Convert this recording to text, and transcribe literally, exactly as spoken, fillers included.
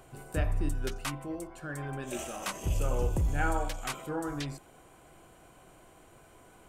affected the people, turning them into zombies. So now I'm throwing these